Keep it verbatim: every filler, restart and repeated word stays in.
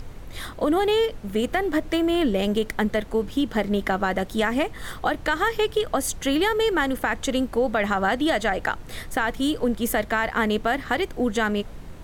उन्होंने वेतन भत्ते में लैंगिक अंतर को भी भरने का वादा किया है और कहा है कि ऑस्ट्रेलिया में मैन्युफैक्चरिंग को बढ़ावा दिया जाएगा। साथ ही उनकी सरकार आने पर हरित ऊर्जा में